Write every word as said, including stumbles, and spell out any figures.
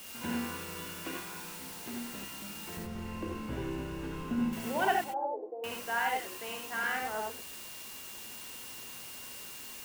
You want to pull the same side at the same time?